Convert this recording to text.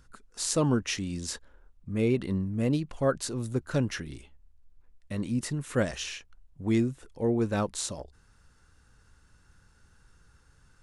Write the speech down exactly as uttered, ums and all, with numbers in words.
summer cheese made in many parts of the country and eaten fresh, with or without salt.